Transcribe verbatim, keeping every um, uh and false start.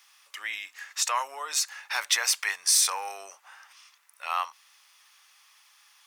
three, Star Wars have just been so, um,